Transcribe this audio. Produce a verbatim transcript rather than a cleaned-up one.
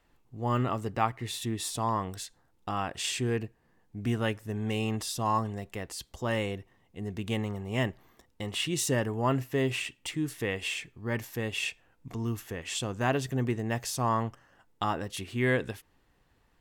one of the Doctor Seuss songs uh, should be like the main song that gets played in the beginning and the end. And she said one fish, two fish, red fish, blue fish. So that is going to be the next song uh, that you hear. The